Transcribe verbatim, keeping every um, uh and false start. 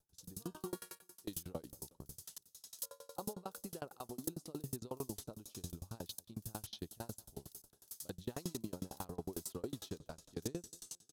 رسیدگی رو اجرایی بکنه. اما وقتی در اوایل سال هزار و نهصد و چهل و هشت این طرح شکست خورد و جنگ میان عرب و اسرائیل شدت گرفت،